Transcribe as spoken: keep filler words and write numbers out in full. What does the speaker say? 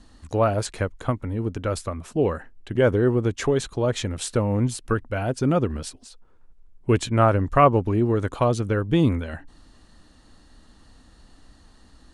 Glass kept company with the dust on the floor, together with a choice collection of stones, brickbats, and other missiles, which not improbably were the cause of their being there.